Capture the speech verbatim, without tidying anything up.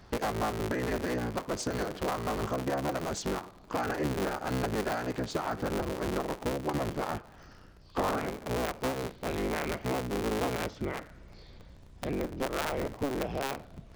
أمام بين يديها فقد سمعت وأما من خلفها فلم أسمع. قال إلا أن بذلك سعة له عند الركوب ومنفعة. قال ويقول الإمام أحمد ولم أسمع أن الدراع يكون لها